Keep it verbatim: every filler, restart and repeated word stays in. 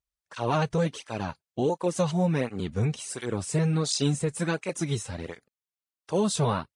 川跡駅から大小曽方面に分岐する路線の新設が決議される。当初は